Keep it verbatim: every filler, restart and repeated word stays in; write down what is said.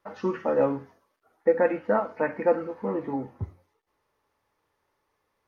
surfariauntekaritza praktikatuko ditugu.